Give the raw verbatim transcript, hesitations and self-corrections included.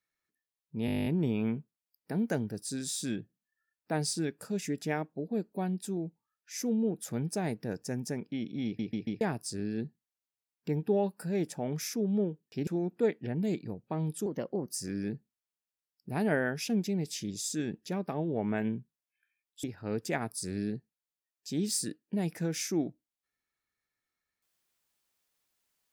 年龄等等的知识，但是科学家不会关注树木存在的真正意义、价值，顶多可以从树木提出对人类有帮助的物质。然而，圣经的启示教导我们，意和价值，即使那棵树